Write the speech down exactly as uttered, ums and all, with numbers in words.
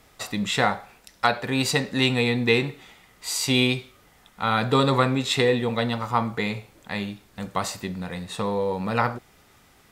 positive siya. At recently ngayon din, si uh, Donovan Mitchell, yung kanyang kakampi, ay nag-positive na rin. So, malaki